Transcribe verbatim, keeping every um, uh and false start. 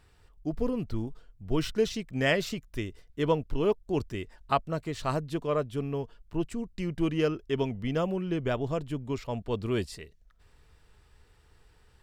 উপরন্তু, বৈশ্লেষিক ন্যায় শিখতে এবং প্রয়োগ করতে আপনাকে সাহায্য করার জন্য প্রচুর টিউটোরিয়াল এবং বিনামূল্যে ব্যবহারযোগ্য সম্পদ রয়েছে।